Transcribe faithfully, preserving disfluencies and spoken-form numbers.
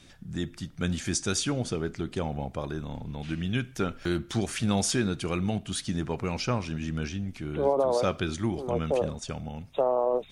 des petites manifestations, ça va être le cas, on va en parler dans, dans deux minutes, euh, pour financer naturellement tout ce qui n'est pas pris en charge. J'imagine que voilà, tout ouais. ça pèse lourd quand Donc, même euh, financièrement. Ça,